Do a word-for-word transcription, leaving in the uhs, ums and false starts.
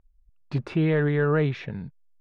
deterioration